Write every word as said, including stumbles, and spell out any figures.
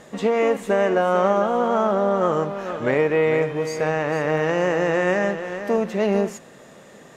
मुझे सलाम मेरे हुसैन तुझे